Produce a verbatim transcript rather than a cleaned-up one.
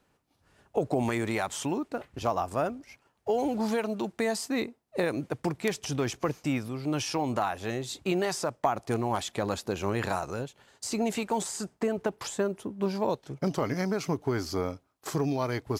ou com maioria absoluta, já lá vamos, ou um governo do P S D. Porque estes dois partidos, nas sondagens, e nessa parte eu não acho que elas estejam erradas, significam setenta por cento dos votos. António, é a mesma coisa formular a equação